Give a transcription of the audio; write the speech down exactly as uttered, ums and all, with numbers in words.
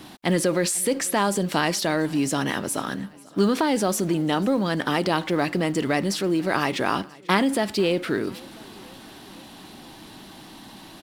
and has over six thousand five-star reviews on Amazon. Lumify is also the number one eye doctor recommended redness reliever eye drop, and it's F D A approved.